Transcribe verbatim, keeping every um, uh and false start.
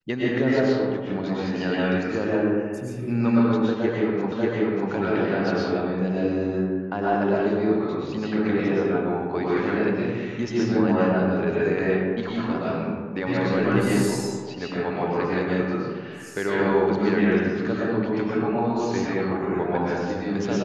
Y en mi caso, yo como soy diseñador industrial, Sí, sí. no me gustaría enfocar, enfocar el canal solamente al, al- a los videojuegos, sino que quería hacer algo un poco diferente. Y estoy modelando en tres D y jugando, digamos que no al tiempo, sino como por segmentos. Pero pues mira, ahorita estoy buscando un poquito cómo, eh, cómo, cómo apenas estoy empezando.